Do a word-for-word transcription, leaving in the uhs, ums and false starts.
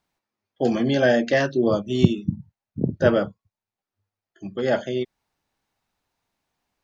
ผมไม่มีอะไรแก้ตัวพี่แต่แบบผมก็อยากให้